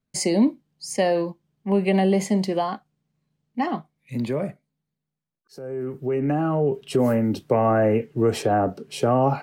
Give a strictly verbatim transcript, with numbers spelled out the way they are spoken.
assume. So we're going to listen to that now. Enjoy. So we're now joined by Rushab Shah,